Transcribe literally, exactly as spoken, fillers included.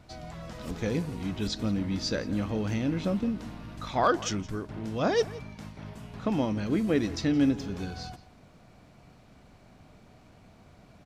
Okay, you're just going to be setting your whole hand or something? Card Trooper? What? Come on, man. We waited ten minutes for this.